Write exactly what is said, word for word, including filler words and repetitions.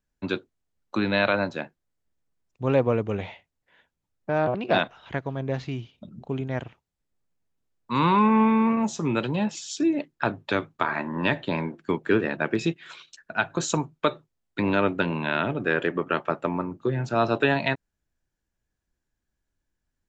Lanjut kulineran aja. Boleh, boleh, boleh. Eh, ini nggak Nah, rekomendasi kuliner? hmm, sebenarnya sih ada banyak yang di Google ya, tapi sih aku sempet dengar-dengar dari beberapa temenku yang salah satu yang enak